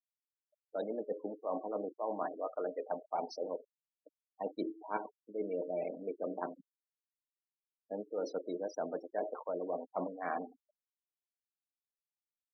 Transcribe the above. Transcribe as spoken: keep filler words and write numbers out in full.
ตอนนี้มันจะคุ้มครองเพราะเรามีเป้าหมายว่ากำลังจะทำความสงบให้จิตพักได้มีแรงมีกำลังนั้นตัวสติและสัมปชัญญะจะคอยระวังทำงาน